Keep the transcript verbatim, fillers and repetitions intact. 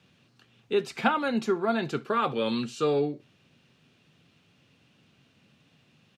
It's common to run into problems, so